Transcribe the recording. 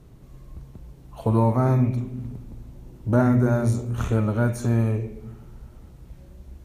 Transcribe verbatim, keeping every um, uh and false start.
خداوند بعد از خلقت